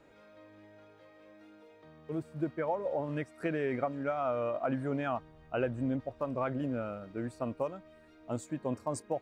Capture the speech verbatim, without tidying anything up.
Sur le site de Pérol, on extrait les granulats alluvionnaires à l'aide d'une importante dragline de huit cents tonnes. Ensuite, on transporte